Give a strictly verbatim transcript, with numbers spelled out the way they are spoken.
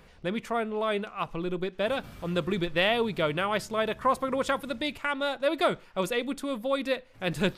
Let me try and line it up a little bit better on the blue bit. There we go. Now I slide across, but I'm gonna watch out for the big hammer. There we go. I was able to avoid it and uh,